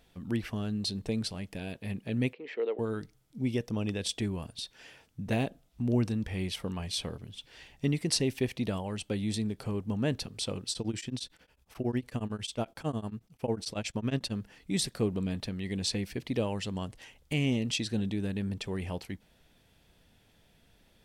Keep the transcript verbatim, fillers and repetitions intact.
refunds and things like that, and, and making sure that we're we get the money that's due us. That more than pays for my service. And you can save fifty dollars by using the code Momentum. So solutions for ecommerce.com forward slash momentum. Use the code Momentum. You're going to save fifty dollars a month, and she's going to do that inventory health report.